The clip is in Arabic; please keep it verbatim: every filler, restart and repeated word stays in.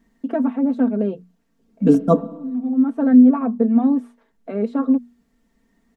في كذا حاجة شغلاه. آه، بالظبط. ان هو مثلا يلعب بالماوس، آه، شغله